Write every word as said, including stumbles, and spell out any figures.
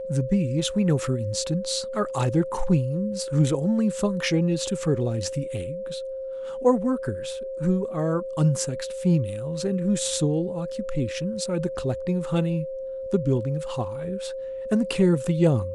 The bees, we know for instance, are either queens, whose only function is to fertilize the eggs, or workers, who are unsexed females and whose sole occupations are the collecting of honey, the building of hives, and the care of the young.